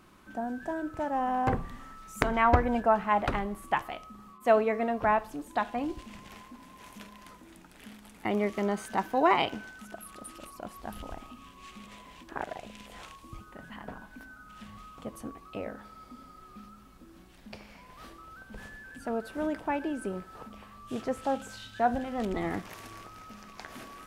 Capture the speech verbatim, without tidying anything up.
Dun, dun, da-da. So now we're gonna go ahead and stuff it. So you're gonna grab some stuffing and you're gonna stuff away. Stuff, stuff, stuff, stuff, stuff away. All right, take this head off. Get some air. So it's really quite easy. You just start shoving it in there.